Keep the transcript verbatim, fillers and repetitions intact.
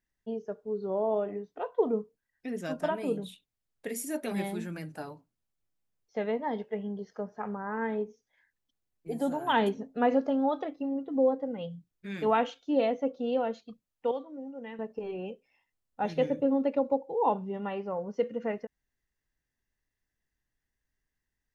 para os olhos, para tudo. Tipo, para tudo. Exatamente. Precisa ter um É, refúgio mental. isso é verdade, pra gente descansar mais e tudo Exato. mais. Mas eu tenho outra aqui muito boa também. Eu Hum, acho que essa aqui, eu acho que todo mundo, né, vai querer. Eu acho que essa uhum. pergunta aqui é um pouco óbvia, mas, ó, você prefere ter